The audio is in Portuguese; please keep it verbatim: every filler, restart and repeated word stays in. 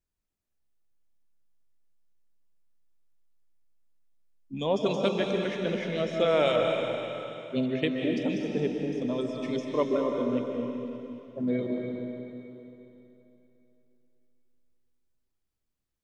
Nossa, eu não sabia que o mexicano tinha essa, digamos, repulsa, não sei se é repulsa, não, mas tinha esse problema também com, com o meu.